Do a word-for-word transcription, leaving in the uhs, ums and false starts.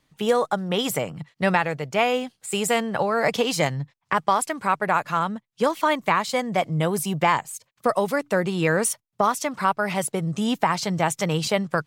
feel amazing, no matter the day, season, or occasion. At Boston Proper dot com, you'll find fashion that knows you best. For over thirty years, Boston Proper has been the fashion destination for